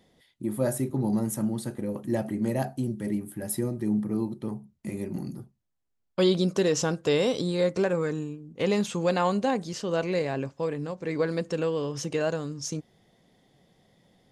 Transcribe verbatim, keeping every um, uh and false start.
Y fue así como Mansa Musa creó la primera hiperinflación de un producto en el mundo. Oye, qué interesante, ¿eh? Y eh, claro, él, él en su buena onda quiso darle a los pobres, ¿no? Pero igualmente luego se quedaron sin